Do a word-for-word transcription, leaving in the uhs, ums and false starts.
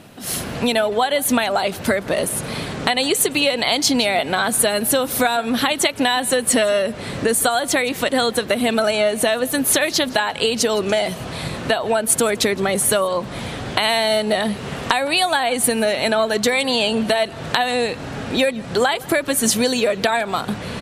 you know, what is my life purpose? And I used to be an engineer at NASA, and so from high-tech NASA to the solitary foothills of the Himalayas, I was in search of that age-old myth that once tortured my soul. And I realized in the in all the journeying that I, your life purpose is really your dharma.